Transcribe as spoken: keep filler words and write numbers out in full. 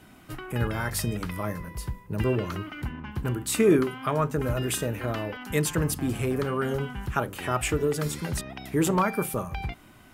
interacts in the environment, number one. Number two, I want them to understand how instruments behave in a room, how to capture those instruments. Here's a microphone.